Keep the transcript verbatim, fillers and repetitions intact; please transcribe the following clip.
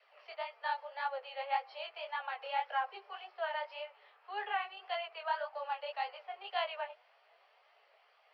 એક્સિડન્ટના ગુના વધી રહ્યા છે, તેના માટે આ ટ્રાફિક પોલીસ દ્વારા જે ફૂલ ડ્રાઇવિંગ કરે તેવા લોકો માટે કાયદેસરની કાર્યવાહી